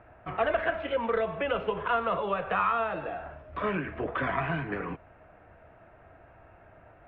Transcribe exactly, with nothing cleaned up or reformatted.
انا ما خافش غير من ربنا سبحانه وتعالى. قلبك عامر